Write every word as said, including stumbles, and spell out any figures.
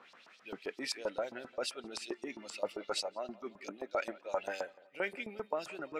जबकि इस एयरलाइन में पचपन में से एक मुसाफिर का सामान गुम करने का इम्कान है। रैंकिंग में पांचवें नंबर